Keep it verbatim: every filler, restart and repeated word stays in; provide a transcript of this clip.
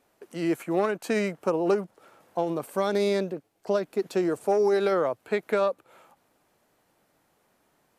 If you wanted to, you could put a loop on the front end to click it to your four-wheeler or a pickup.